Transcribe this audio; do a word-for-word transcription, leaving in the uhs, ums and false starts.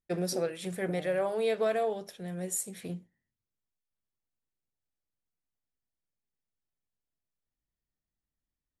O meu salário de enfermeira era um e agora é outro, né? Mas enfim.